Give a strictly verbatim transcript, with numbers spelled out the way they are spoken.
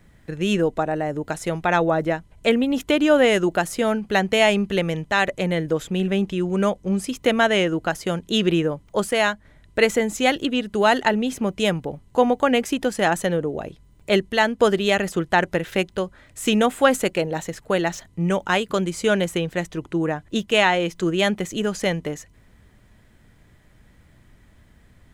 perdido para la educación paraguaya. El Ministerio de Educación plantea implementar en el dos mil veintiuno un sistema de educación híbrido, o sea, presencial y virtual al mismo tiempo, como con éxito se hace en Uruguay. El plan podría resultar perfecto si no fuese que en las escuelas no hay condiciones de infraestructura y que a estudiantes y docentes